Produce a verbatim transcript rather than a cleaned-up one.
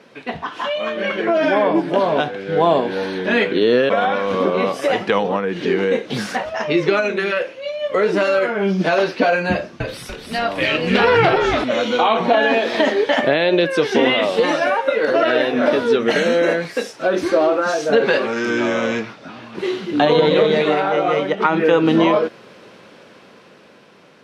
Whoa, whoa, whoa. Yeah. Oh, I don't want to do it. He's going to do it. Where's Heather? Heather's cutting it. No. I'll cut it. And it's a full house. And kids over there. I saw that. Snip it. Hey, yeah, yeah, yeah, yeah, yeah, yeah. I'm filming you.